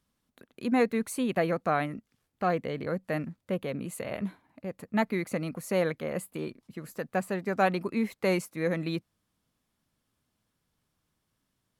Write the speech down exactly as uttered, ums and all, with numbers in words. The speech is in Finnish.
imeytyykö siitä jotain taiteilijoiden tekemiseen? Et näkyykö se niin kuin selkeästi just, että tässä nyt jotain niin kuin yhteistyöhön liittyy?